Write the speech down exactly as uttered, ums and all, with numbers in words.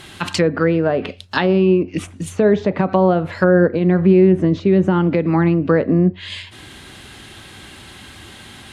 have to agree. Like, I searched a couple of her interviews, and she was on Good Morning Britain.